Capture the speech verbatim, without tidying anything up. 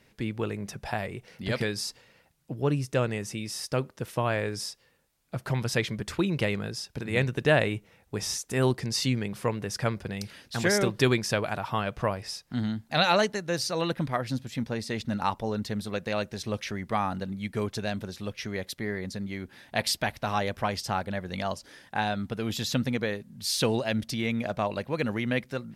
be willing to pay. Yep. Because what he's done is he's stoked the fires of conversation between gamers, but at the end of the day, we're still consuming from this company, it's and true. We're still doing so at a higher price. Mm-hmm. And I like that there's a lot of comparisons between PlayStation and Apple in terms of like they like this luxury brand, and you go to them for this luxury experience, and you expect the higher price tag and everything else. Um, but there was just something a bit soul emptying about like we're going to remake the